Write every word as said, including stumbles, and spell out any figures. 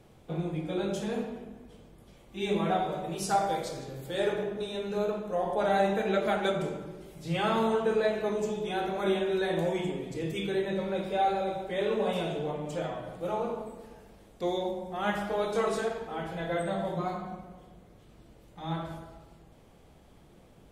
નું વિકલન છે એ વાળા પદની સાપેક્ષે છે. ફેરબુક ની અંદર પ્રોપર આ રીતે લખાણ લખજો. જ્યાં અંડરલાઈન કરું છું ત્યાં તમારી અંડરલાઈન હોવી જોઈએ, જેથી કરીને તમને ખ્યાલ આવે પહેલું અહીંયા જોવાનું છે આપણે, બરાબર? તો આઠ તો અચળ છે, આઠ ને કાઢી નાખો બહાર. આઠ